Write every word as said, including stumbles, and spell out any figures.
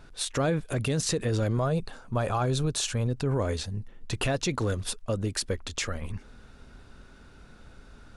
Strive against it as I might, my eyes would strain at the horizon to catch a glimpse of the expected train.